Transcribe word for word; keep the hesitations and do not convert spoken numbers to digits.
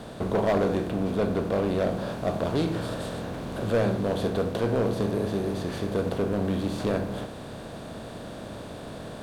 le choral des Toulousains de Paris à, à Paris. Enfin, bon, c'est un très bon, c'est, c'est, c'est un très bon musicien.